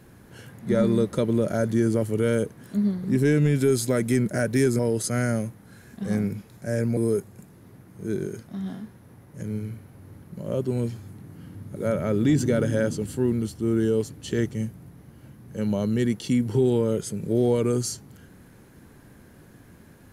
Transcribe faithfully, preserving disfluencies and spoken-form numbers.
Got mm-hmm. a little couple of ideas off of that. Mm-hmm. You feel me? Just like getting ideas of the whole sound uh-huh. and adding more. Yeah. Uh-huh. And my other ones, I got I at least got to have some fruit in the studio, some chicken, and my MIDI keyboard, some waters.